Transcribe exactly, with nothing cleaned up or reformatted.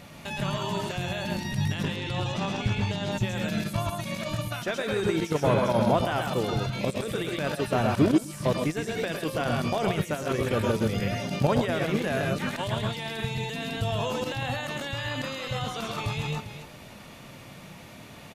Csevegődi csomag a Matávtól. Az ötödik perc után húsz, a tizedik perc után harminc százalék kedvezmény. Mondj el mindent!